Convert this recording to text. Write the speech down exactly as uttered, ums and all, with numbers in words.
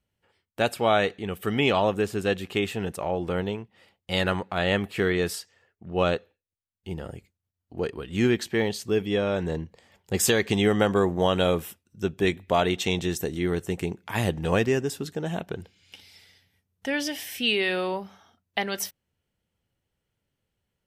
That's why, you know, for me, all of this is education. It's all learning. And I'm, I am curious what, you know, like what, what you've experienced, Livia. And then like, Sarah, can you remember one of the big body changes that you were thinking, I had no idea this was going to happen? There's a few. And what's